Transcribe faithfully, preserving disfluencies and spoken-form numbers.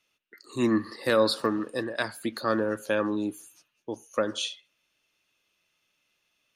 He hails from an Afrikaner family of French.